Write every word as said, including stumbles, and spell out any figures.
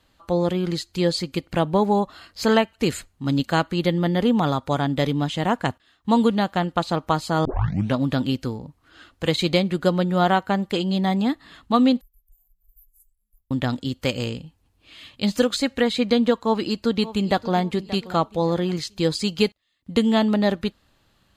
Polri Listio Sigit Prabowo selektif menyikapi dan menerima laporan dari masyarakat menggunakan pasal-pasal undang-undang itu. Presiden juga menyuarakan keinginannya meminta undang I T E. Instruksi Presiden Jokowi itu ditindaklanjuti Kapolri Listio Sigit dengan menerbit